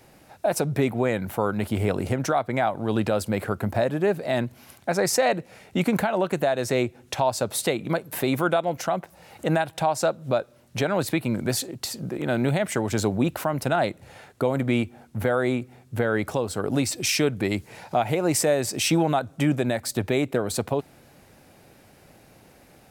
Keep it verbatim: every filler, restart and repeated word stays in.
That's a big win for Nikki Haley. Him dropping out really does make her competitive. And as I said, you can kind of look at that as a toss-up state. You might favor Donald Trump in that toss-up, but generally speaking, this, you know, New Hampshire, which is a week from tonight, going to be very, very close, or at least should be. Uh, Haley says she will not do the next debate. There was supposed